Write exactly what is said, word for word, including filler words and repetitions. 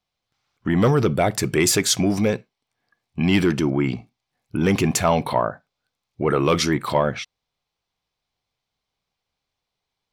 Remember the Back to Basics movement? Neither do we. Lincoln Town Car. What a luxury car.